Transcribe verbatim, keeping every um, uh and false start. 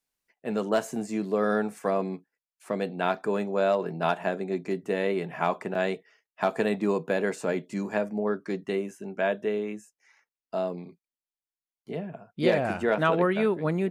and the lessons you learn from from it not going well and not having a good day, and how can I how can I do it better so I do have more good days than bad days. Um, yeah, yeah. 'cause Yeah. your Now, athletic were you background. when you